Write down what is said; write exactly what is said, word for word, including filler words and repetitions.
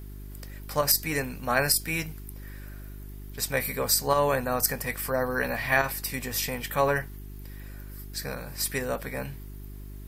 plus speed and minus speed. Just make it go slow, and now it's going to take forever and a half to just change color. Just going to speed it up again.